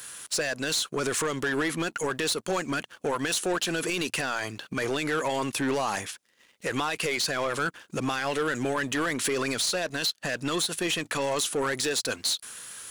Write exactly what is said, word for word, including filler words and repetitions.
Sadness, whether from bereavement or disappointment or misfortune of any kind, may linger on through life. In my case, however, the milder and more enduring feeling of sadness had no sufficient cause for existence.